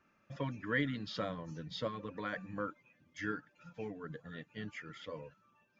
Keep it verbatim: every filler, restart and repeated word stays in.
Muffled grating sound, and saw the black murk jerk forward an inch or so.